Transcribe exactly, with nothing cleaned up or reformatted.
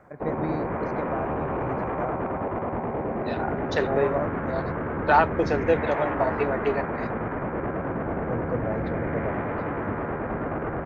पर फिर भी उसके बाद भी नहीं जीता यार। चल कोई बात नहीं यार, रात को चलते फिर अपन पार्टी वार्टी करते हैं। बिल्कुल भाई, चलो तो